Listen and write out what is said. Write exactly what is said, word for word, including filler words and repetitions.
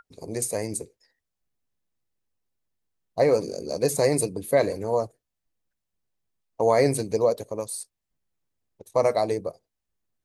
لسه هينزل. ايوه ل- ل- لسه هينزل بالفعل يعني. هو هو هينزل دلوقتي خلاص. اتفرج عليه بقى.